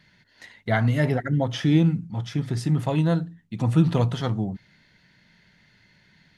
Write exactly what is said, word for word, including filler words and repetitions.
يعني ايه يا جدعان؟ ماتشين ماتشين في السيمي فاينال يكون فيهم تلتاشر جون.